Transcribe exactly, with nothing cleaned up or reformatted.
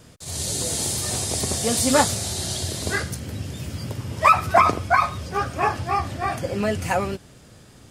Yan si Ma. मैले थाहा